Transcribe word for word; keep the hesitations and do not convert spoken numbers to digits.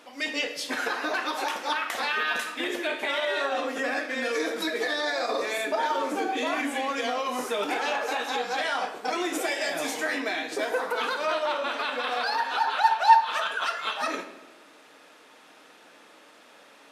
Mitch! It's the cow! Yeah, it's the cow! And that was an easy one. So he upsets your belt. Really say that to Stream Match. That's a good one.